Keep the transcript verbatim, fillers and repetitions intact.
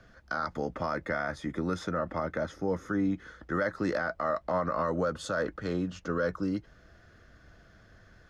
Apple Podcasts. You can listen to our podcast for free directly at our on our website page directly.